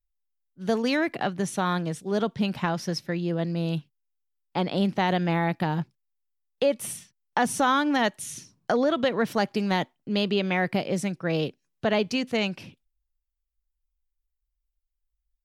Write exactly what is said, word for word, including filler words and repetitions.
the lyric of the song is little pink houses for you and me, and ain't that America. It's a song that's a little bit reflecting that maybe America isn't great, but I do think